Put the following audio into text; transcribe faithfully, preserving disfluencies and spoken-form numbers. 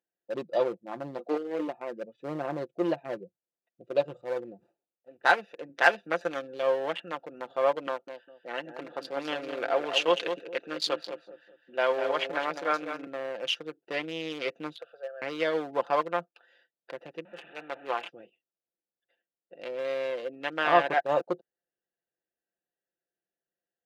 غريب أوي، إحنا عملنا كل حاجة، برشلونة عملت كل حاجة وفي الآخر خرجنا. أنت عارف أنت عارف مثلًا لو إحنا كنا خرجنا، يعني إحنا كنا خسرانين أول شوط ات اتنين صفر، لو إحنا مثلًا الشوط التاني اتنين صفر زي ما هي وخرجنا، كانت هتبقى شكلها مبلوعة شوية. آآ آه إنما كنت لأ. كنت